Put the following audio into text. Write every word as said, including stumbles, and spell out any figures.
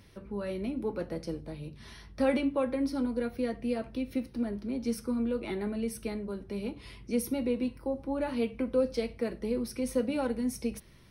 हुआ है नहीं वो पता चलता है। थर्ड इम्पॉर्टेंट सोनोग्राफी आती है आपकी फिफ्थ मंथ में, जिसको हम लोग एनामली स्कैन बोलते हैं, जिसमें बेबी को पूरा हेड टू टो चेक करते हैं, उसके सभी ऑर्गन्स ठीक